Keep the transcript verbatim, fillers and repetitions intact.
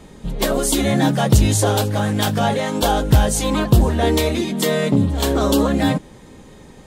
Teusile na kachisa kana kalenga kasini pula neliteni. Aona